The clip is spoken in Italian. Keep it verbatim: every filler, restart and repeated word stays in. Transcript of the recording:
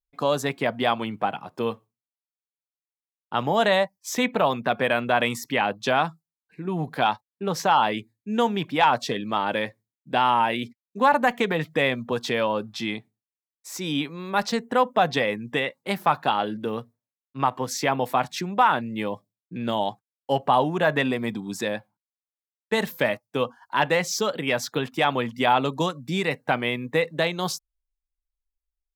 Cose che abbiamo imparato. Amore, sei pronta per andare in spiaggia? Luca, lo sai, non mi piace il mare. Dai, guarda che bel tempo c'è oggi. Sì, ma c'è troppa gente e fa caldo. Ma possiamo farci un bagno? No, ho paura delle meduse. Perfetto, adesso riascoltiamo il dialogo direttamente dai nostri